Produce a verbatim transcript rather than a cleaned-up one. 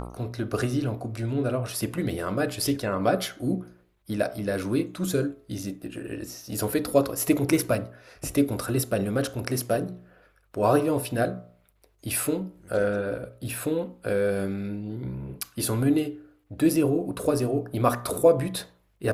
contre le Brésil en Coupe du Monde, alors je sais plus, mais il y a un match, je sais qu'il y a un match où il a, il a joué tout seul. Ils, étaient, ils ont fait trois trois. C'était contre l'Espagne. C'était contre l'Espagne, le match contre l'Espagne. Pour arriver en finale, ils font, euh, ils font, euh, ils sont menés deux zéro ou trois zéro. Ils marquent trois buts et